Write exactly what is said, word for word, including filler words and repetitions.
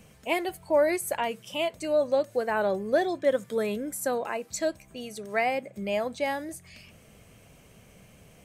And of course, I can't do a look without a little bit of bling, so I took these red nail gems